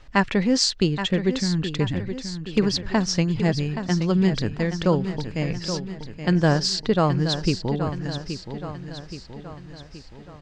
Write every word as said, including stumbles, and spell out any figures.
After his speech After had returned speech to him, returned he was passing he heavy was passing and lamented their doleful case, and thus did all his people with him.